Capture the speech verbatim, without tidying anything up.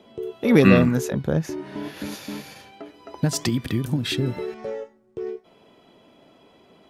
You can be alone mm. in the same place. That's deep, dude. Holy shit.